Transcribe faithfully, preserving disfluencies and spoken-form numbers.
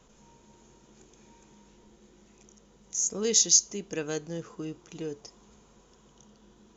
слышишь ты проводной хуеплет